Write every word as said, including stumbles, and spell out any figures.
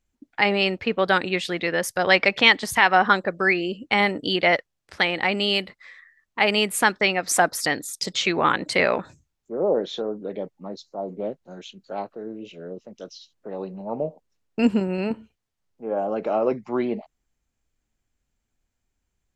I mean, people don't usually do this, but like I can't just have a hunk of brie and eat it plain. I need I need something of substance to chew on too. Sure. So like a nice baguette or some crackers, or I think that's fairly normal. Hmm. Yeah, like I like brie and